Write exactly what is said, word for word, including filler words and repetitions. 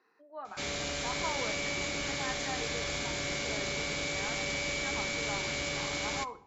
听过吧？然后我跟他在一个地方住了一个几年，然后那个是正好住到我的桥，然后